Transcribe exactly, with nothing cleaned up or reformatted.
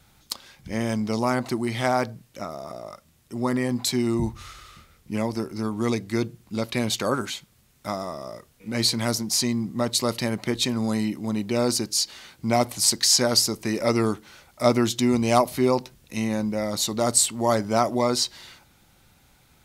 And the lineup that we had uh, went into, you know, they're, they're really good left-handed starters. Uh, Mason hasn't seen much left-handed pitching, and when he, when he does, it's not the success that the other others do in the outfield, and uh, so that's why that was.